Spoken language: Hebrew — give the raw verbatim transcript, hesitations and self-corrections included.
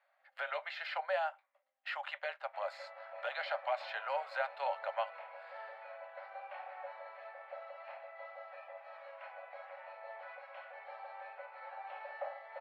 ולא מי ששומע שהוא קיבל את הפרס. ברגע שהפרס שלו זה התואר, גמרנו.